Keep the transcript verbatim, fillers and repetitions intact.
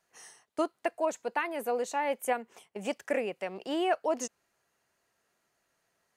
Тут також питання залишається відкритим. І от